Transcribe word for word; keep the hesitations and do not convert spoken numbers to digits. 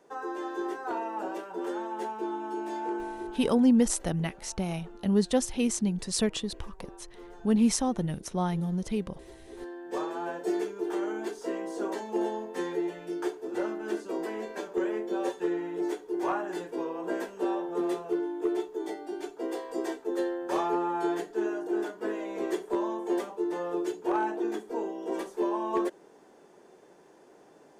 He only missed them next day and was just hastening to search his pockets when he saw the notes lying on the table.